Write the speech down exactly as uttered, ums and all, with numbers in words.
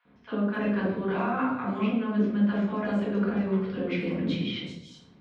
To karykatura, a może nawet metafora tego kraju, w którym żyjemy dziś.